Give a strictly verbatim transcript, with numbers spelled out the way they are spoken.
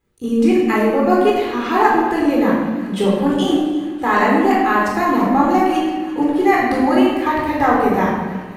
ᱤᱧᱨᱮᱱ ᱟᱭᱳᱼᱵᱟᱵᱟ ᱠᱤᱱ ᱦᱟᱦᱟᱲᱟᱜ ᱩᱛᱟᱹᱨ ᱞᱮᱱᱟ ᱡᱚᱠᱷᱚᱱ ᱤᱧ ᱛᱟᱞᱟ ᱧᱤᱫᱟᱹ ᱟᱪᱠᱟ ᱧᱟᱯᱟᱢ ᱞᱟᱹᱜᱤᱫ ᱩᱱᱠᱤᱱᱟᱜ ᱫᱩᱣᱟᱹᱨᱤᱧ ᱠᱷᱟᱴᱼᱠᱷᱟᱴᱟᱣ ᱠᱮᱫᱟ ᱾